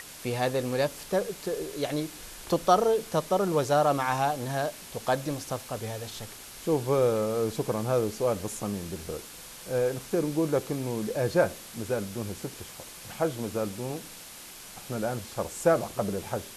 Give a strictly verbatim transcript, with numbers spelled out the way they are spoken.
في هذا الملف يعني تضطر تضطر الوزارة معها أنها تقدم الصفقة بهذا الشكل؟ شوف شكرا، هذا السؤال بالصميم بالفعل. أه نختار نقول لك أنه الآجال مازال بدونها ست أشهر، الحج مازال بدونه، احنا الآن في الشهر السابع قبل الحج،